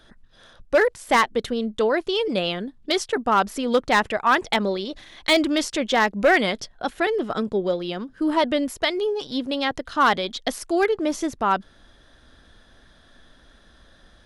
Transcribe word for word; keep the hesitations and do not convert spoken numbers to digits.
Bert sat between Dorothy and Nan. Mister Bobbsey looked after Aunt Emily, and Mister Jack Burnett, a friend of Uncle William, who had been spending the evening at the cottage, escorted Missus Bobbsey.